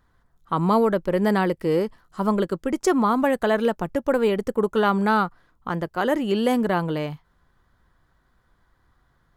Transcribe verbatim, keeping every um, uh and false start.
அம்மாவோட பிறந்த நாளுக்கு அவங்களுக்கு பிடிச்ச மாம்பழ கலர்ல பட்டுப்புடவை எடுத்து குடுக்கலாம்னா அந்த கலர் இல்லங்கறாங்களே.